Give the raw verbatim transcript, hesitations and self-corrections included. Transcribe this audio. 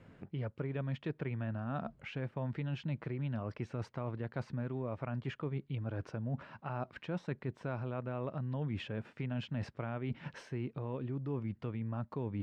Ja pridám ešte tri mená. Šéfom finančnej kriminálky sa stal vďaka Smeru a Františkovi Imrecemu a v čase, keď sa hľadal nový šéf finančnej správy, si o Ľudovítovi Makovi